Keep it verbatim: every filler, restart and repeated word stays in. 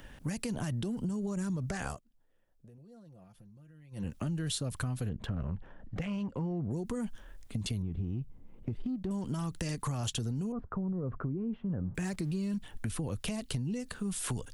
reckon I don't know what I'm about. Then wheeling off and muttering in an under-self-confident tone, "Dang old Roper," continued he, "if he don't knock that cross to the north corner of creation and back again before a cat can lick her foot."